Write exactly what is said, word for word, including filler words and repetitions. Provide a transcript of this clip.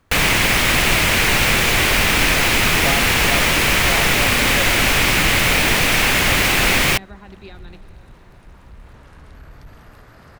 Never had to be on medication.